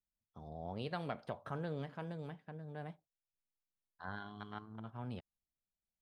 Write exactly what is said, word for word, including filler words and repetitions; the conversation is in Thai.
อ๋องี้ต้องแบบจกข้าวนึ่งไหมข้าวนึ่งไหมข้าวนึ่งด้วยไหมอ่าข้าวเหนียว